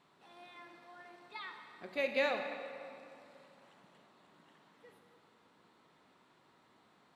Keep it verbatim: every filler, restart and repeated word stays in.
Okay, go.